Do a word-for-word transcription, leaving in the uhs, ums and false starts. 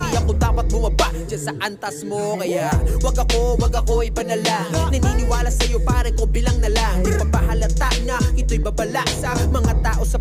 Di ako dapat bumaba dyan sa antas mo. Kaya wag ako, wag ako, iba na lang. Naniniwala sa'yo pare ko bilang na lang. Di pa ba halata na ito'y babala sa mga tao sa